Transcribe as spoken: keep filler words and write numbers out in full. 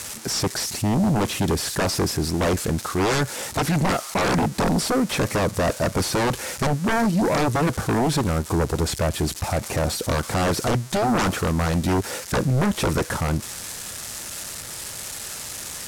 sixteen, in which he discusses his life and career. If you've not already done so, check out that episode. And while you are there perusing our Global Dispatches podcast archives, I do want to remind you that much of the content